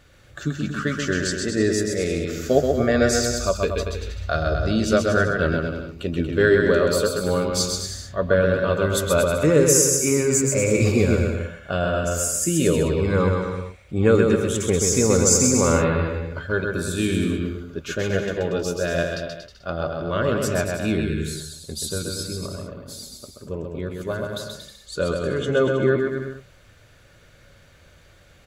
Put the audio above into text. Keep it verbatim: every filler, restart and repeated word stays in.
Kooky Creatures, it is a folk menace puppet. Uh, these, I've heard them, can do very well. Certain ones are better than others, but this is a uh, seal, you know. You know the difference between a seal and a sea lion. I heard at the zoo, the trainer told us that uh, lions have ears, and so do sea lions, like little ear flaps. So if there's no ear